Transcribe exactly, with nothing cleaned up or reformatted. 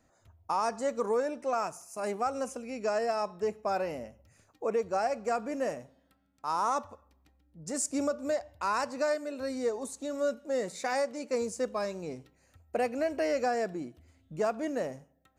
आज एक royal class Sahiwal नस्ल की गाय आप देख पा रहे हैं और ये गाय गाभिन है। आप जिस कीमत में आज गाय मिल रही है उस कीमत में शायद ही कहीं से पाएंगे। प्रेग्नेंट है ये गाय, अभी गाभिन है।